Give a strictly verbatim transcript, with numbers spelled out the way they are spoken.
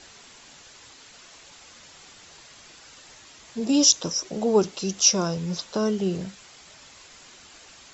биштов горький чай на столе